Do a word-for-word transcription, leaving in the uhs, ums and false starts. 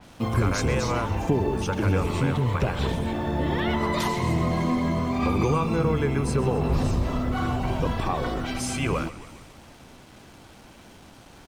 Королева, закаленная в бою. В главной роли Люси Лоуренс. Сила.